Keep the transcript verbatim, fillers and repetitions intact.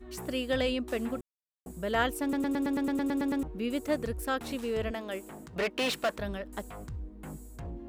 സ്ത്രീകളെയും പെൺകുട്ടികളെയും ബലാത്സംഗം വിവിധ ദൃക്സാക്ഷി വിവരണങ്ങൾ ബ്രിട്ടീഷ് പത്രങ്ങൾ